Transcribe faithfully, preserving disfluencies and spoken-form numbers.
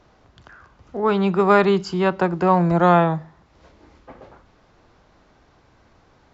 ой не говорите я тогда умираю